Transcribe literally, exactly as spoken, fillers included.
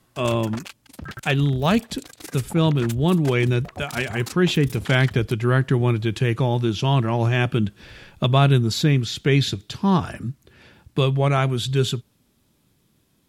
Um, I liked the film in one way, and that I, I appreciate the fact that the director wanted to take all this on. It all happened about in the same space of time. But what I was disappointed